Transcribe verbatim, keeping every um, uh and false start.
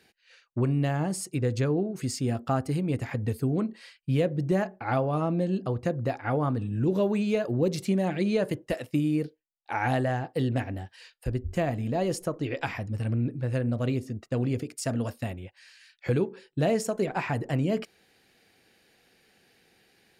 والناس إذا جو في سياقاتهم يتحدثون يبدأ عوامل أو تبدأ عوامل لغوية واجتماعية في التأثير على المعنى. فبالتالي لا يستطيع أحد مثلا من مثلا نظرية التداولية في اكتساب اللغة الثانية، حلو، لا يستطيع أحد أن يكتب